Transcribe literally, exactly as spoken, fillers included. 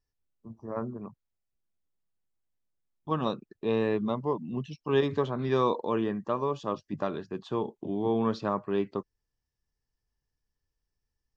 sinceramente no. Bueno, eh, me han pro- muchos proyectos han ido orientados a hospitales. De hecho, hubo uno que se llama Proyecto